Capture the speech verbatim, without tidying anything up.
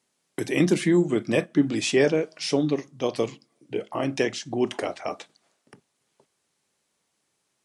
It ynterview wurdt net publisearre sûnder dat er de eintekst goedkard hat.